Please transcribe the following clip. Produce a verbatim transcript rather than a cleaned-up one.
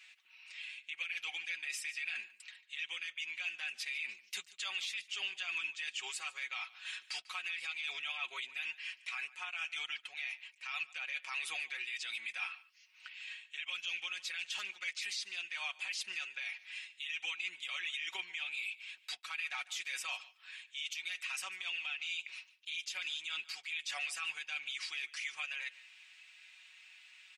이번에 녹음된 메시지는 일본의 민간단체인 특정 실종자 문제 조사회가 북한을 향해 운영하고 있는 단파 라디오를 통해 다음 달에 방송될 예정입니다. 일본 정부는 지난 천구백칠십 년대와 팔십 년대 일본인 열일곱 명이 북한에 납치돼서 이 중에 다섯 명만이 이천이 년 북일 정상회담 이후에 귀환을 했